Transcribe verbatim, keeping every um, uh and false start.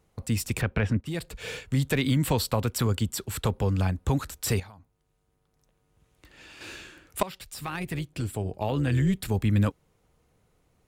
Statistiken präsentiert. Weitere Infos dazu gibt es auf toponline punkt c h. Fast zwei Drittel von allen Leuten, die bei einem